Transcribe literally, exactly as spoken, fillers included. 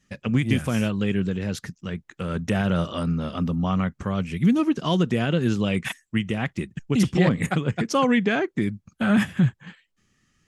And we do yes. find out later that it has like uh, data on the on the Monarch project, even though all the data is like redacted. What's the point? Yeah. Like, it's all redacted. Uh,